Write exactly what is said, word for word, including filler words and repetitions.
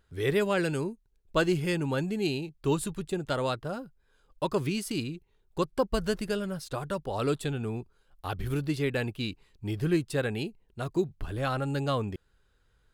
వేరేవాళ్ళను పదిహేను మందిని తోసిపుచ్చిన తర్వాత ఒక వీసీ కొత్త పద్ధతిగల నా స్టార్టప్ ఆలోచనను అభివృద్ధి చేయడానికి నిధులు ఇచ్చారని నాకు భలే ఆనందంగా ఉంది.